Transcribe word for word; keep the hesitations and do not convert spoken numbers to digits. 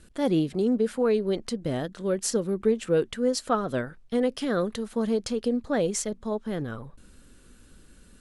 That evening, before he went to bed, Lord Silverbridge wrote to his father an account of what had taken place at Polpenno.